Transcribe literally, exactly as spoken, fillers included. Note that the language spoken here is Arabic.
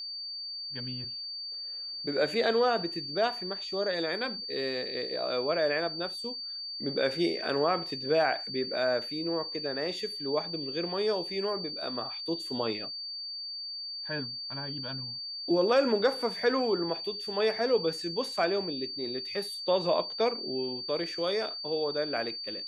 جميل. بيبقى في انواع بتتباع في محشي ورق العنب. آه، آه، ورق العنب نفسه بيبقى في انواع بتتباع، بيبقى في نوع كده ناشف لوحده من غير ميه، وفي نوع بيبقى محطوط في ميه. حلو، انا هجيب انهو. والله المجفف حلو واللي محطوط في ميه حلو، بس بص عليهم الاتنين، اللي تحسه طازه اكتر وطري شويه هو ده اللي عليه الكلام.